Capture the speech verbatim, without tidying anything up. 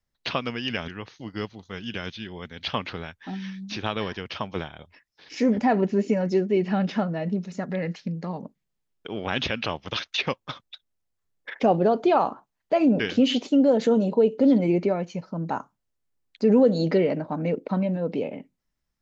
唱那么一两句，说副歌部分一两句我能唱出来，嗯，其他的我就唱不来了。是不是太不自信了，觉得自己唱唱难听，不想被人听到吗？我完全找不到调。找不到调。但是你对，平时听歌的时候，你会跟着那个调儿一起哼吧？就如果你一个人的话，没有旁边没有别人。